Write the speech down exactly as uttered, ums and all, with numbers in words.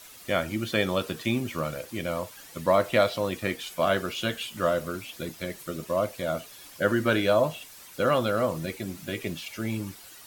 Yeah, he was saying let the teams run it. You know, the broadcast only takes five or six drivers they pick for the broadcast. Everybody else, they're on their own. They can they can stream